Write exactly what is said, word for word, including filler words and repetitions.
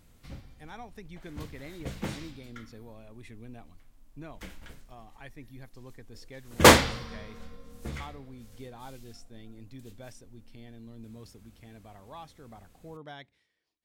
And I don't think you can look at any any game and say, well, uh, we should win that one. No. Uh, I think you have to look at the schedule and say, okay, how do we get out of this thing and do the best that we can and learn the most that we can about our roster, about our quarterback,